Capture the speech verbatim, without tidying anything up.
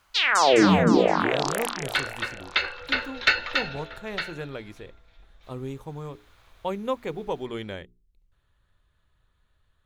কিন্তু তেওঁ মদ খাই আছে যেন লাগিছে আৰু এই সময়ত অন্য কেবো পাবলৈ নাই।